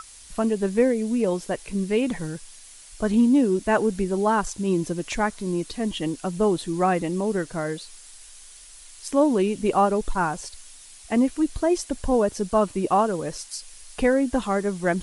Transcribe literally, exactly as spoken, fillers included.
under the very wheels that conveyed her, but he knew that would be the last means of attracting the attention of those who ride in motor cars. Slowly the auto passed, and if we placed the poets above the autoists, carried the heart of Rem